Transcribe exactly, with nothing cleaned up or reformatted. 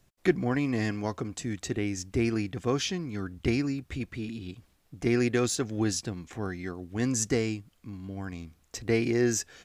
Good morning and welcome to today's daily devotion, your daily P P E, daily dose of wisdom for your Wednesday morning. Today is